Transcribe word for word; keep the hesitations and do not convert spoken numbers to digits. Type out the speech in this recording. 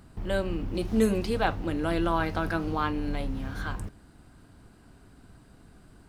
เริ่มนิดนึงที่แบบเหมือนลอยๆตอนกลางวันอะไรอย่างเงี้ยค่ะ